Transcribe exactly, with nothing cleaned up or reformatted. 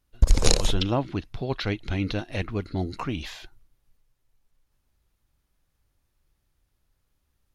Was in love with portrait painter Edward Moncrieff.